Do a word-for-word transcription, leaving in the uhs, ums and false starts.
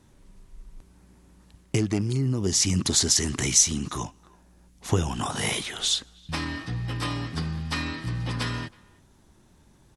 El de mil novecientos sesenta y cinco fue uno de ellos.